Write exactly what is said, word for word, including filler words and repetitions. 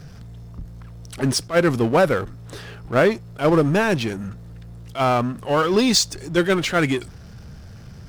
in spite of the weather, right? I would imagine, um, or at least they're going to try to get